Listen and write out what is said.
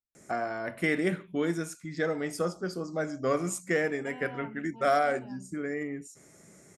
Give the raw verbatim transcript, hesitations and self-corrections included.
a querer coisas que geralmente só as pessoas mais idosas querem, né? Que é Não, é tranquilidade, verdade. silêncio.